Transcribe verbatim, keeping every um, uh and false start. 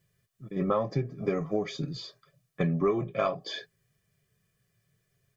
They mounted their horses and rode out.